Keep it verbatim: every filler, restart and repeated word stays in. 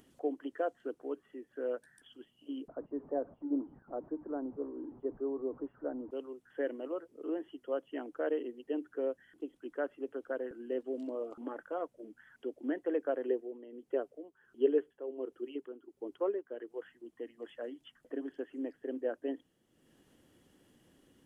complicat să poți să susții aceste acțiuni atât la nivelul G P U-urilor cât și la nivelul fermelor, în situația în care, evident că explicațiile pe care le vom marca acum, documentele care le vom emite acum, ele stau mărturie pentru controle care vor fi ulterior și aici trebuie să fim extrem de atenți.